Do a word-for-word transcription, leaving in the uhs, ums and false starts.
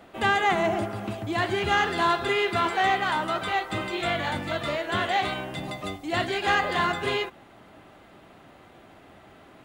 Y al llegar la primavera, lo que tú quieras yo te daré. Y al llegar la primavera.